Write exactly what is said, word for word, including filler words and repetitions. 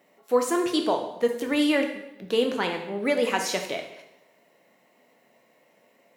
For some people, the three-year game plan really has shifted.